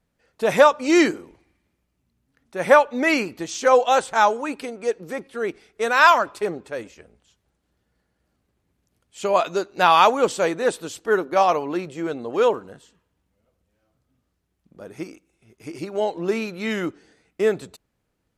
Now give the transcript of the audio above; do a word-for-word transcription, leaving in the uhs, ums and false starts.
to help you, to help me, to show us how we can get victory in our temptations. So uh, the, now I will say this, the Spirit of God will lead you in the wilderness, but He, he, he won't lead you into